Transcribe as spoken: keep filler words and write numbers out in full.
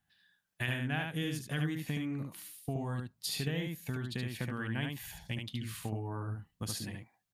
And that is everything for today, Thursday, February ninth. Thank you for listening.